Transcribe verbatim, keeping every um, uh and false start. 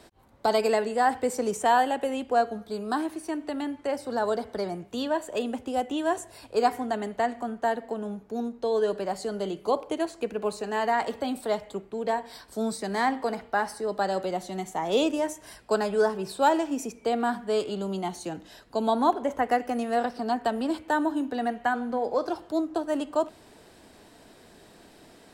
para que la Brigada Especializada de la P D I pueda cumplir más eficientemente sus labores preventivas e investigativas, era fundamental contar con un punto de operación de helicópteros que proporcionara esta infraestructura funcional con espacio para operaciones aéreas, con ayudas visuales y sistemas de iluminación. Como M O B, destacar que a nivel regional también estamos implementando otros puntos de helicópteros